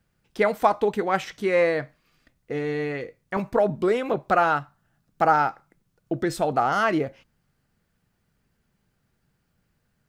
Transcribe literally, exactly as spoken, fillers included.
que é um fator que eu acho que é, é, é um problema para para o pessoal da área,